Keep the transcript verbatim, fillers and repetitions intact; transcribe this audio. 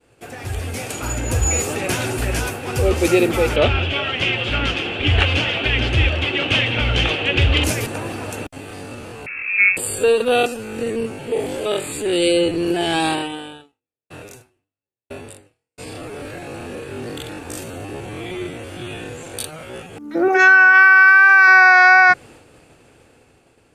Puoi vedere in questo?